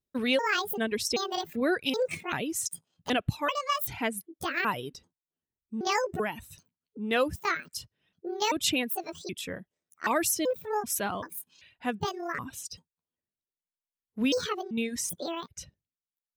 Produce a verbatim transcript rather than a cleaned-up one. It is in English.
realize and understand that if we're in Christ, and a part of us has died, no breath, no thought, no chance of a future, our sinful selves have been lost. We have a new spirit.